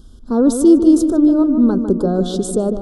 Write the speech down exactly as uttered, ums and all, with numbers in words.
I received these from you a month ago, she said.